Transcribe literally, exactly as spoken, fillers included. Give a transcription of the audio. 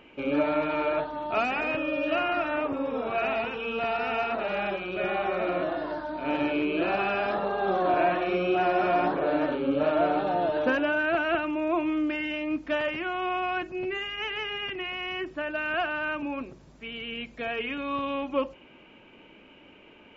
سلام فيك يبقى